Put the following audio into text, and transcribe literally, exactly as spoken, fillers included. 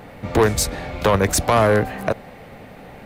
points don't expire.